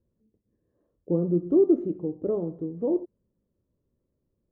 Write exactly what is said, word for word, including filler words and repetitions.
Quando tudo ficou pronto, voltou